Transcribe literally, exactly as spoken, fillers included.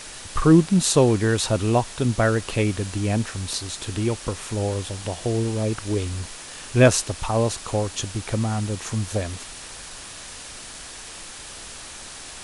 Prudent soldiers had locked and barricaded the entrances to the upper floors of the whole right wing, lest the palace court should be commanded from thence.